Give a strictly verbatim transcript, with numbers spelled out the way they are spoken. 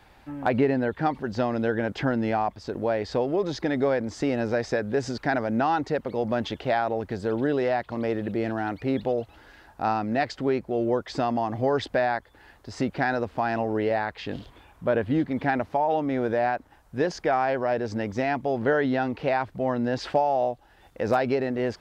mm. I get in their comfort zone and they're going to turn the opposite way. So we're just going to go ahead and see. And as I said, this is kind of a non-typical bunch of cattle because they're really acclimated to being around people. Um, next week we'll work some on horseback to see kind of the final reaction. But if you can kind of follow me with that, this guy, right, as an example, very young calf born this fall. As I get into his